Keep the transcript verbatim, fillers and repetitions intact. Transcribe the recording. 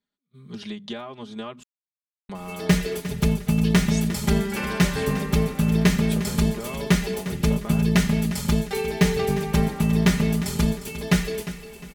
Je les garde en général. Parce que